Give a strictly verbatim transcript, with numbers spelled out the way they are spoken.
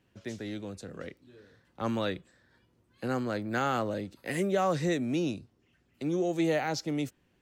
I think that you're going to the right. Yeah. I'm like, and I'm like, nah, like, and y'all hit me. And you over here asking me